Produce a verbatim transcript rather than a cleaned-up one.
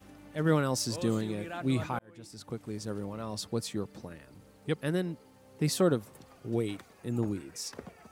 Everyone else is doing it. We hire just as quickly as everyone else. What's your plan? Yep. And then they sort of wait in the weeds.